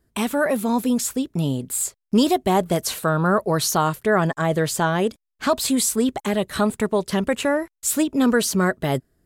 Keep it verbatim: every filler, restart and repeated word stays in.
Ever-evolving sleep needs. Need a bed that's firmer or softer on either side? Helps you sleep at a comfortable temperature? Sleep Number Smart Bed